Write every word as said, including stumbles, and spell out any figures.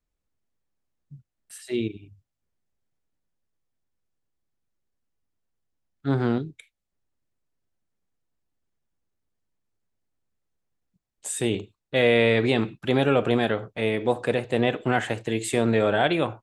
Sí. Ujú. Sí. Eh, bien, primero lo primero, eh, ¿vos querés tener una restricción de horario?